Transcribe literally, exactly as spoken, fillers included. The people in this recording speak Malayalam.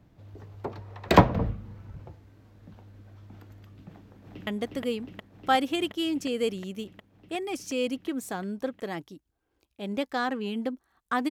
കണ്ടെത്തുകയും പരിഹരിക്കുകയും ചെയ്ത രീതി എന്നെ ശരിക്കും സംതൃപ്തനാക്കി. എന്റെ കാർ വീണ്ടും അതിന്റെ